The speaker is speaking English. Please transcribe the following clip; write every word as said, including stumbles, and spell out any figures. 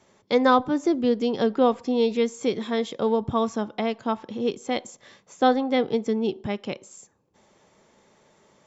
in the opposite building a group of teenagers sit hunched over piles of aircraft headsets slotting them into neat packets